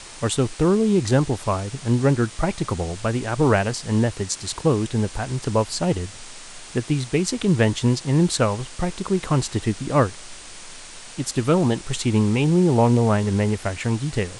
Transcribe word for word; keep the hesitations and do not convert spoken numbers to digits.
are so thoroughly exemplified and rendered practicable by the apparatus and methods disclosed in the patents above cited, that these basic inventions in themselves practically constitute the art, its development proceeding mainly along the line of manufacturing details.